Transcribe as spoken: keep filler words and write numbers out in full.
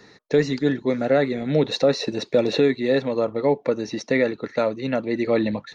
Tõsi küll, kui me räägime muudest asjadest peale söögi ja esmatarbekaupade, siis tegelikult lähevad hinnad veidi kallimaks.